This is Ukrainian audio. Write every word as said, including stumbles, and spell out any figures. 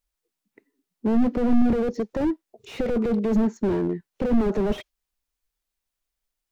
Мені повинно робити те, що роблять бізнесмени – приймати важкі